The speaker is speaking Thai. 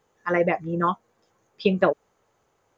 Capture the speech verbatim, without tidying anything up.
อะไรแบบนี้เนาะ เพียงแต่